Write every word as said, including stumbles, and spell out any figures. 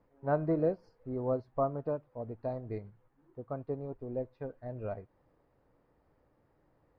Nonetheless, he was permitted for the time being to continue to lecture and write.